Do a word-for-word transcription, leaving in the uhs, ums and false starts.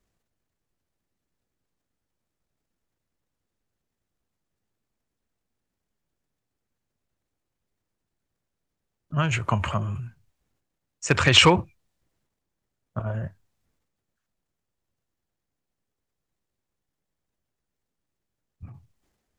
Ouais, je comprends. C'est très chaud? Ouais.